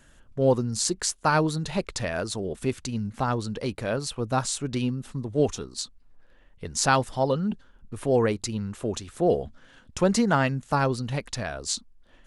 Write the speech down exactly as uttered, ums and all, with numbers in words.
More than six thousand hectares, or fifteen thousand acres, were thus redeemed from the waters. In South Holland, before eighteen forty-four, twenty-nine thousand hectares.